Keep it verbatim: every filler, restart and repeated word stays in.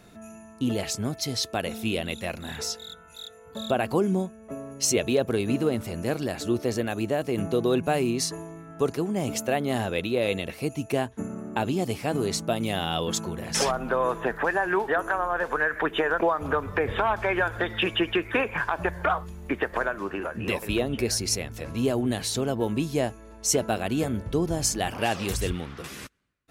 y las noches parecían eternas. Para colmo, se había prohibido encender las luces de Navidad en todo el país porque una extraña avería energética había dejado España a oscuras. Cuando se fue la luz, yo acababa de poner puchero, cuando empezó aquello a hacer chi, chi, chi, chi, hace plop, y se fue la luz. Digo, decían que si se encendía una sola bombilla, se apagarían todas las radios del mundo.